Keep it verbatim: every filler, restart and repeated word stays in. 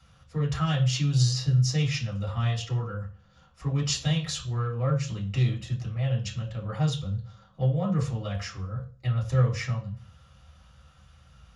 For a time she was a sensation of the highest order, for which thanks were largely due to the management of her husband, a wonderful lecturer and a thorough showman.